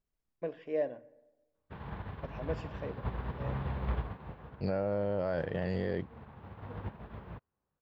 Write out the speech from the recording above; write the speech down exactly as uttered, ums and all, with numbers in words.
من الخيانة. ما تحملش الخيبة، فاهم؟ آه يعني